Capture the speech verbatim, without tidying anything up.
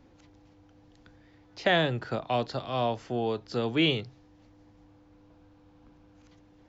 Tank out of the wind.